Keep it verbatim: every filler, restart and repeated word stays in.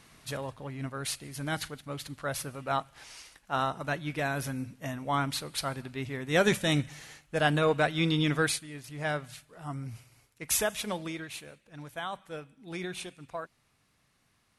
evangelical universities, and that's what's most impressive about uh, about you guys and, and why I'm so excited to be here. The other thing that I know about Union University is you have um, exceptional leadership, and without the leadership and part